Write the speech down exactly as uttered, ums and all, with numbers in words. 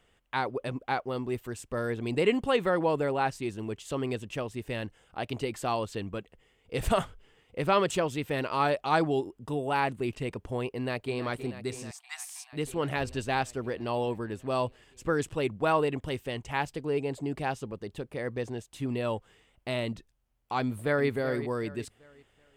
at at Wembley for Spurs. I mean, they didn't play very well there last season, which is something as a Chelsea fan I can take solace in. But if I, if I'm a Chelsea fan, I, I will gladly take a point in that game. I think this is this this one has disaster written all over it as well. Spurs played well. They didn't play fantastically against Newcastle, but they took care of business two nil. And I'm very, very worried this